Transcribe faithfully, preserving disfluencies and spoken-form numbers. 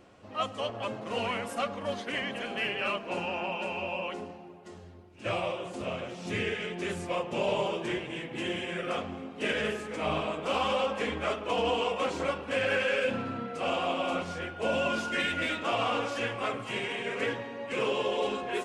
А то откроем сокрушительный огонь. Для защиты свободы и мира есть гранаты, готова шрапнель. Наши пушки и наши мортиры бьют